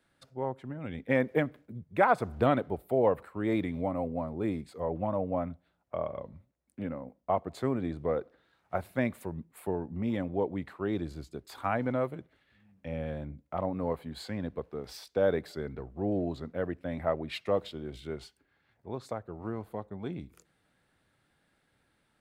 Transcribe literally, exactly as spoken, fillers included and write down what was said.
basketball community. And, and guys have done it before of creating one-on-one leagues or one-on-one, um, you know, opportunities. But I think for, for me and what we create is, is the timing of it. And I don't know if you've seen it, but the aesthetics and the rules and everything, how we structured is just, it looks like a real fucking league.